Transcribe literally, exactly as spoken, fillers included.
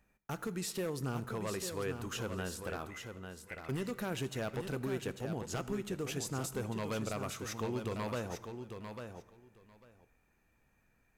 Ako by ste oznámkovali svoje duševné zdravie? Ak nedokážete a potrebujete pomoc, zapojte do šestnásteho novembra vašu školu do nového